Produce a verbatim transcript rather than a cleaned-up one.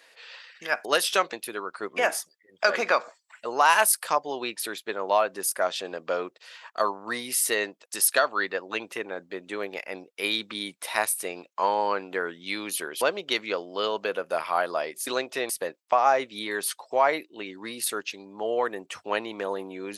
Yeah. Let's jump into the recruitment. Yes. Okay, go. The last couple of weeks, there's been a lot of discussion about a recent discovery that LinkedIn had been doing an A B testing on their users. Let me give you a little bit of the highlights. LinkedIn spent five years quietly researching more than twenty million users